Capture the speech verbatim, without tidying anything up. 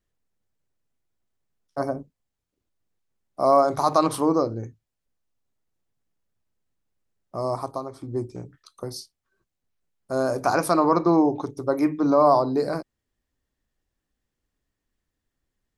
اه انت حاطط عندك في الاوضه ولا ايه؟ اه حاطط عندك في البيت يعني، كويس. آه انت عارف انا برضو كنت بجيب اللي هو علقه.